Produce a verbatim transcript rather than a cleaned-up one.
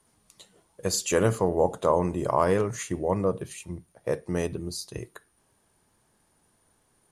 As Jennifer walked down the aisle she wondered if she had made a mistake.